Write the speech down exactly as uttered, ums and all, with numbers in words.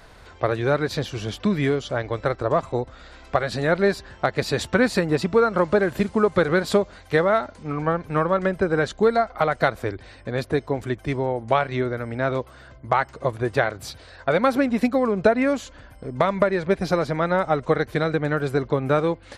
para ayudarles en sus estudios, a encontrar trabajo, para enseñarles a que se expresen y así puedan romper el círculo perverso que va normal, normalmente de la escuela a la cárcel, en este conflictivo barrio denominado Back of the Yards. Además, veinticinco voluntarios van varias veces a la semana al correccional de menores del condado